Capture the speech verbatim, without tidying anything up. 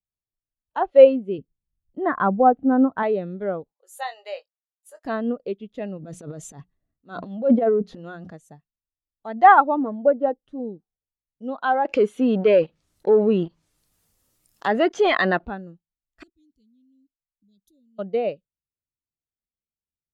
Afei dze, na aboatena no ayɛ mbrɛw osiandɛ sekan no etwitwa no basabasa ma mbogya rutu no ankasa. Ɔdaa hɔ ma mbogya tuu no ara kesii dɛ owui. Adze kyee anapa no, kapintani no bɔtoo no dɛ